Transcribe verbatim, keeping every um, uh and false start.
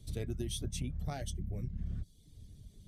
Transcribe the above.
instead of this, the cheap plastic one.